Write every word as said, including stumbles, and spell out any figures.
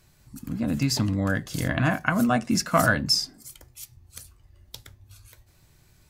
we got to do some work here. And I, I would like these cards.